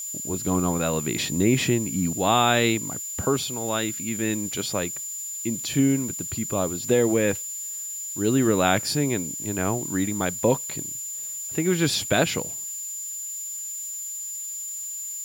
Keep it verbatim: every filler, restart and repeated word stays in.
what's going on with Elevation Nation, E Y, my personal life, even just like in tune with the people I was there with, really relaxing and, you know, reading my book. And I think it was just special.